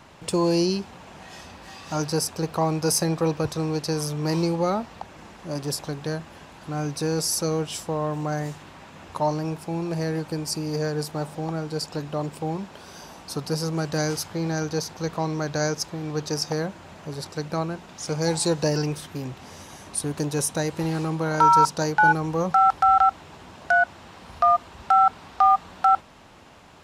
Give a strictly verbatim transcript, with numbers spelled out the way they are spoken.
to A E. I'll just click on the central button, which is menu bar. I just click there and I'll just search for my calling phone. Here you can see, here is my phone. I'll just click on phone. So this is my dial screen. I'll just click on my dial screen, which is here. I just clicked on it. So here's your dialing screen. So you can just type in your number. I'll just type a number.